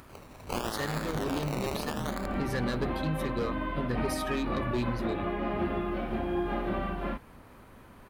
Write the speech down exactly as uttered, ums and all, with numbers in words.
Senator William Gibson is another key figure in the history of Beamsville.